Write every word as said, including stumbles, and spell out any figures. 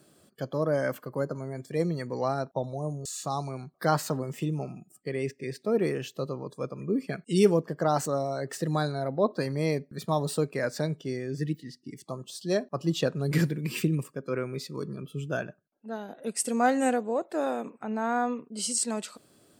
которая в какой-то момент времени была, по-моему, самым кассовым фильмом в корейской истории, что-то вот в этом духе. И вот как раз «Экстремальная работа» имеет весьма высокие оценки зрительские в том числе, в отличие от многих других фильмов, которые мы сегодня обсуждали. Да, «Экстремальная работа», она действительно очень